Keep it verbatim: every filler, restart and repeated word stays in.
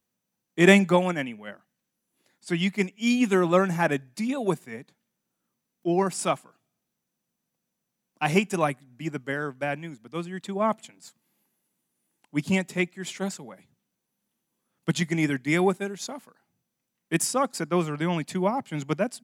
It ain't going anywhere. So you can either learn how to deal with it or suffer. I hate to like be the bearer of bad news, but those are your two options. We can't take your stress away. But you can either deal with it or suffer. It sucks that those are the only two options, but that's